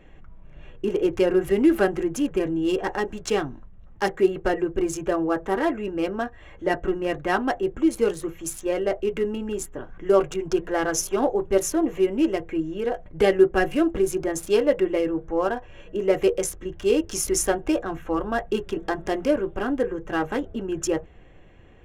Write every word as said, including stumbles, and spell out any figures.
Il était revenu vendredi dernier à Abidjan. Accueilli par le président Ouattara lui-même, la première dame et plusieurs officiels et deux ministres, lors d'une déclaration aux personnes venues l'accueillir dans le pavillon présidentiel de l'aéroport, il avait expliqué qu'il se sentait en forme et qu'il entendait reprendre le travail immédiatement.